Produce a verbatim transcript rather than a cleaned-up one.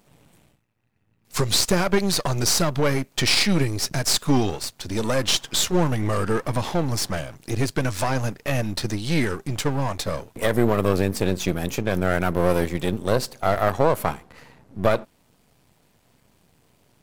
From stabbings on the subway to shootings at schools to the alleged swarming murder of a homeless man, it has been a violent end to the year in Toronto. Every one of those incidents you mentioned, and there are a number of others you didn't list, are, are horrifying. But